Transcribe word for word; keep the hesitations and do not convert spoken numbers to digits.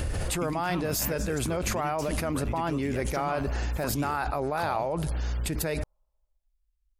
to remind us that there's no trial that comes upon you that God has not allowed to take